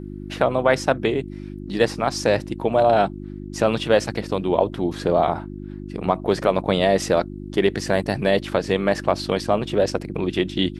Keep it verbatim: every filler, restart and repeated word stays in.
ela não vai saber direcionar certo. E como ela, se ela não tiver essa questão do auto, sei lá, uma coisa que ela não conhece, ela querer pesquisar na internet, fazer mesclações, se ela não tiver essa tecnologia de